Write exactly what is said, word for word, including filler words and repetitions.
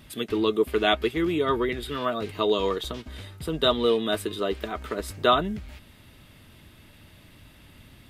Let's make the logo for that. But here we are. We're just gonna write like hello or some some dumb little message like that. Press done.